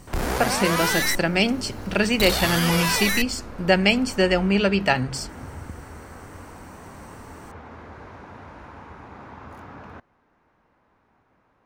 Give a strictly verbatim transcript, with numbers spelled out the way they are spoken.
El vint per cent dels extremenys resideixen en municipis de menys de deu mil habitants.